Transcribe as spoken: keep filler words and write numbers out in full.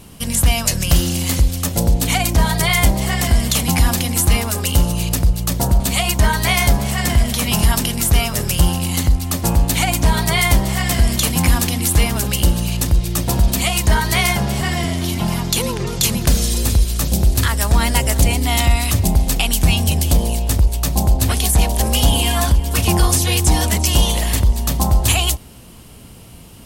Can you stay with me? Hey darling, can you come, can you stay with me? Hey darling, can you come, can you stay with me? Hey darling, can you come, can you stay with me? Hey darling, can you come, can you, can you? I got wine, I got dinner, anything you need. We can skip the meal, we can go straight to the deed.